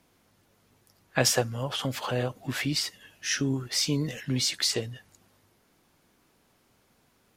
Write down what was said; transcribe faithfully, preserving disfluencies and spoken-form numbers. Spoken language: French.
À sa mort, son frère ou fils Shu Xin lui succède.